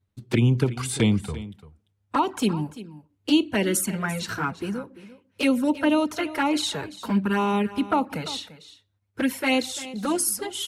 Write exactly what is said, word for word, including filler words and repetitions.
trinta por cento. Ótimo! E para ser mais rápido, eu vou para outra caixa comprar pipocas. Preferes doces